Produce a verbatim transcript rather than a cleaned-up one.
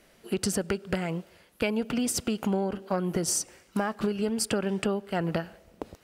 it is a big bang. Can you please speak more on this? Mark Williams, Toronto, Canada.